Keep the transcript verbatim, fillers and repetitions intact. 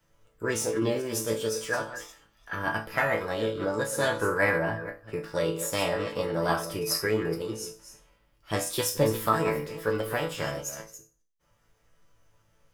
Recent news that just dropped. Uh, apparently, Melissa Barrera, who played Sam in the last two Scream movies, has just been fired from the franchise.